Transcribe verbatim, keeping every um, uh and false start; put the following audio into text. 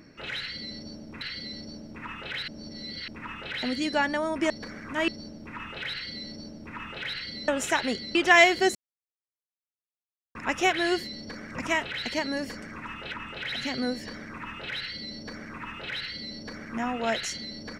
And with you gone, no one will be able, now you able to stop me. You die of this. I can't move. I can't. I can't move. I can't move. Now what?